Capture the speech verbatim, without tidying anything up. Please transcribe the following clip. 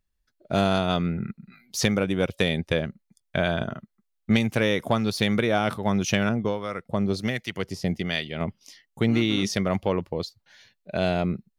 um, sembra divertente, uh, mentre quando sei imbriaco, quando c'è un hangover, quando smetti poi ti senti meglio, no? Quindi mm-hmm. sembra un po' l'opposto. Um,